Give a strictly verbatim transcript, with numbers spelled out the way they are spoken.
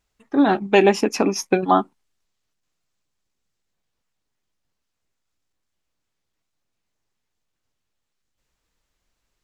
Değil mi? Beleşe çalıştırma.